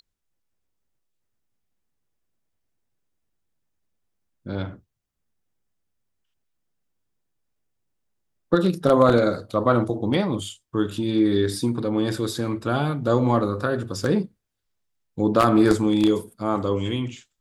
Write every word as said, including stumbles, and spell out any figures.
É. Por que que trabalha, trabalha um pouco menos? Porque cinco da manhã, se você entrar, dá uma hora da tarde para sair? Ou dá mesmo e eu. Ah, dá uma e vinte?